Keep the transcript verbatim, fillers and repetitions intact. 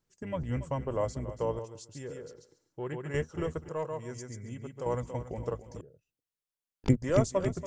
die miljoen van belastingbetalers bestee is, word die projek glo getraag weens die nie betaling van kontrakteurs. Die D A sal die